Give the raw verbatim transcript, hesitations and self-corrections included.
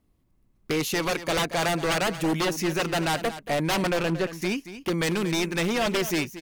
ਪੇਸ਼ੇਵਰ ਕਲਾਕਾਰਾਂ ਦੁਆਰਾ ਜੂਲੀਅਸ ਸੀਜ਼ਰ ਦਾ ਨਾਟਕ ਇੰਨਾ ਮਨੋਰੰਜਕ ਸੀ ਕਿ ਮੈਨੂੰ ਨੀਂਦ ਨਹੀਂ ਆਉਂਦੀ ਸੀ।